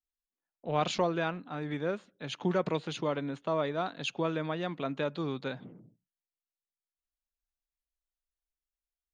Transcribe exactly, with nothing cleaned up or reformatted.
Oarsoaldean, adibidez, eskura prozesuaren eztabaida eskualde mailan planteatu dute.